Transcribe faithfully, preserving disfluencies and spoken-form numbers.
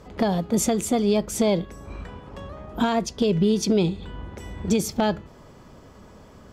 का तसलसल यकसर आज के बीच में जिस वक्त